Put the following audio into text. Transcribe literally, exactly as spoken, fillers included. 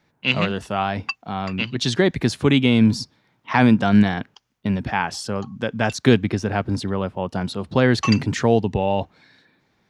mm-hmm. or their thigh, um, mm-hmm. which is great because footy games haven't done that in the past. So that that's good because that happens in real life all the time. So if players can control the ball